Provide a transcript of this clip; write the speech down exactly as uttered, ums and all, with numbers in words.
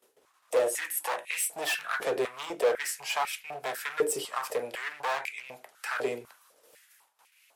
Der Sitz der Estnischen Akademie der Wissenschaften befindet sich auf dem Dönberg in Tallinn.